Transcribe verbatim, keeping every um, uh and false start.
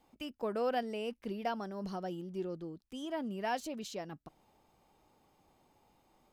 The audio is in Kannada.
ತರಬೇತಿ ಕೊಡೋರಲ್ಲೇ ಕ್ರೀಡಾ ಮನೋಭಾವ ಇಲ್ದಿರೋದು ತೀರಾ ನಿರಾಶೆ ವಿಷ್ಯನಪ.